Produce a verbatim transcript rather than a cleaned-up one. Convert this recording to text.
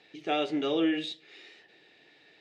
thousand dollars.